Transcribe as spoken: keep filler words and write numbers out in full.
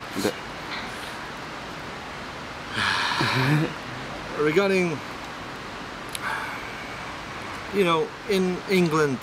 Regarding, you know, in England